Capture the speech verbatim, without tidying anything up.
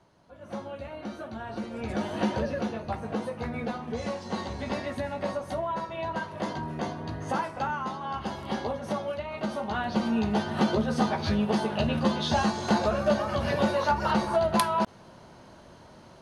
Hoje eu sou mulher e não sou mais menina. Hoje eu já faço, você quer me dar um beijo. Fica dizendo que eu sou sua mina. Sai pra lá. Hoje eu sou mulher e não sou mais menina. Hoje eu sou gatinho e você quer me conquistar. Agora eu tô falando que você já passou da hora.